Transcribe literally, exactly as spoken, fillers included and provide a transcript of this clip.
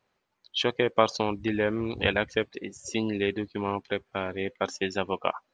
Choquée par son dilemme, elle accepte et signe les documents préparés par ses avocats.